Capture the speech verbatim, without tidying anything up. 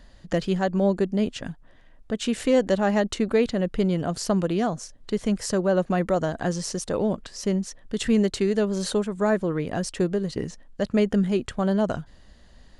that he had more good nature, but she feared that I had too great an opinion of somebody else to think so well of my brother as a sister ought, since between the two there was a sort of rivalry as to abilities that made them hate one another.